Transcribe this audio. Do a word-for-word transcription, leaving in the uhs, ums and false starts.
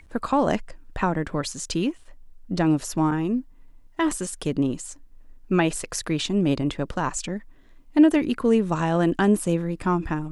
For colic, powdered horse's teeth, dung of swine, ass's kidneys, mice excretion made into a plaster, and other equally vile and unsavory compounds.